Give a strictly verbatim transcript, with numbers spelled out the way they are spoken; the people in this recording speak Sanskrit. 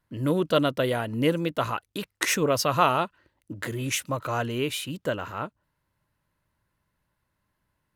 नूतनतया निर्मितः इक्षुरसः ग्रीष्मकाले शीतलः।